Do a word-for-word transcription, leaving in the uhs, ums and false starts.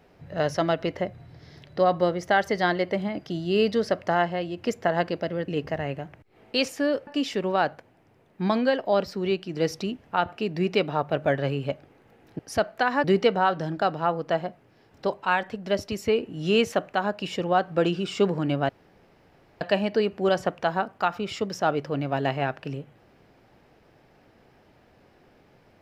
समर्पित है। तो अब विस्तार से जान लेते हैं कि ये जो सप्ताह है ये किस तरह के परिवर्तन लेकर आएगा। इसकी शुरुआत मंगल और सूर्य की दृष्टि आपके द्वितीय भाव पर पड़ रही है। सप्ताह द्वितीय भाव धन का भाव होता है, तो आर्थिक दृष्टि से ये सप्ताह की शुरुआत बड़ी ही शुभ होने वाली, कहें तो ये पूरा सप्ताह काफ़ी शुभ साबित होने वाला है आपके लिए।